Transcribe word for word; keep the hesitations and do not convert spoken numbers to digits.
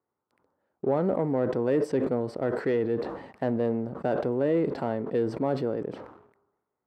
One or more delayed signals are created, and then that delay time is modulated.